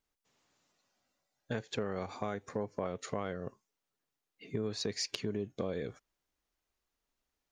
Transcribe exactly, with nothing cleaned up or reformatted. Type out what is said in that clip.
After a high-profile trial, he was executed by a